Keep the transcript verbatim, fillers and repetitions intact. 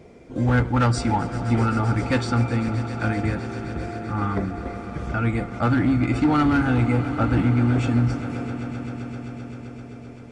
What, what else do you want? Do you want to know how to catch something? How to get, um, how to get other, if you want to learn how to get other evolutions,